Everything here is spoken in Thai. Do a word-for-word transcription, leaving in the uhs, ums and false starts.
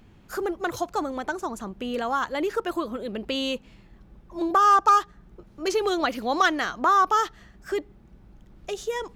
คือมันมันคบกับมึงมาตั้ง สองสาม ปีแล้วอะแล้วนี่คือไปคุยกับคนอื่นเป็นปีมึงบ้าปะไม่ใช่มึงหมายถึงว่ามันอะบ้าปะคือไอ้เหี้ย